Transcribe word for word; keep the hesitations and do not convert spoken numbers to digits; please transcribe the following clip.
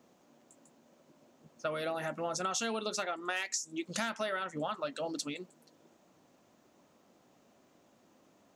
So that way it only happened once. And I'll show you what it looks like on max. And you can kind of play around if you want, like go in between.